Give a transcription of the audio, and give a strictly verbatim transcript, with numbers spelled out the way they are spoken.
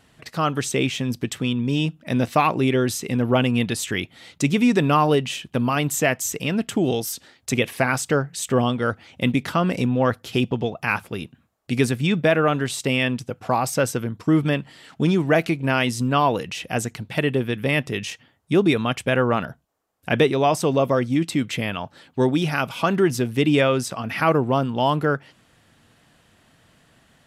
conversations between me and the thought leaders in the running industry to give you the knowledge, the mindsets, and the tools to get faster, stronger, and become a more capable athlete. Because if you better understand the process of improvement, when you recognize knowledge as a competitive advantage, you'll be a much better runner. I bet you'll also love our YouTube channel, where we have hundreds of videos on how to run longer,